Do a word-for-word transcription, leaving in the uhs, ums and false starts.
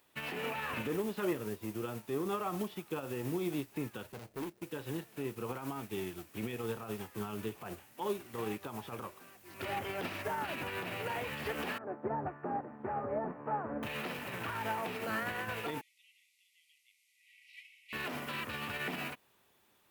De lunes a viernes y durante una hora música de muy distintas características en este programa del primero de Radio Nacional de España. Hoy lo dedicamos al rock.